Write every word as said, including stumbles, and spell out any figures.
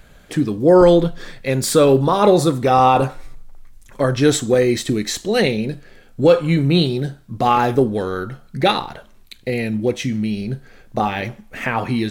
to the world. And so models of God are just ways to explain what you mean by the word God and what you mean by how he is